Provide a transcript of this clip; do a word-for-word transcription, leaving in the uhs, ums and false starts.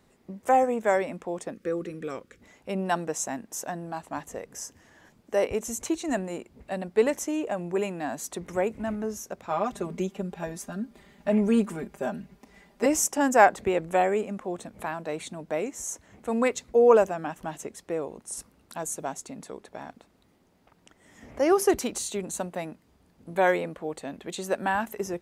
very, very important building block in number sense and mathematics. It is teaching them the, an ability and willingness to break numbers apart or decompose them and regroup them. This turns out to be a very important foundational base from which all other mathematics builds, as Sebastian talked about. They also teach students something very important, which is that math is a